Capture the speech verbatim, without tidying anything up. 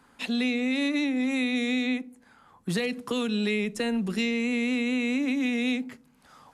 حليت وجاي تقول لي تنبغيك